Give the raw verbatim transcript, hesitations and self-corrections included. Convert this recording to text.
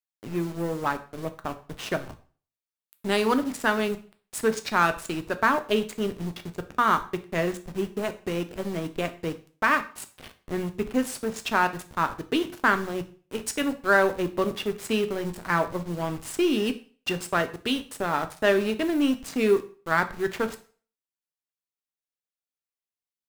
you will like the look of for sure. Now you want to be sowing Swiss chard seeds about eighteen inches apart because they get big and they get big fast. And because Swiss chard is part of the beet family, it's going to grow a bunch of seedlings out of one seed, just like the beets are. So you're going to need to grab your trusty